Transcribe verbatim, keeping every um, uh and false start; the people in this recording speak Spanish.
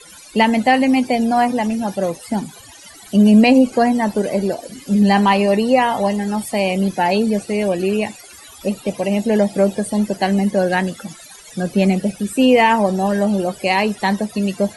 lamentablemente no es la misma producción. En mi México es natural, la mayoría, bueno, no sé, en mi país, yo soy de Bolivia, este, por ejemplo, los productos son totalmente orgánicos, no tienen pesticidas o no los, los que hay, tantos químicos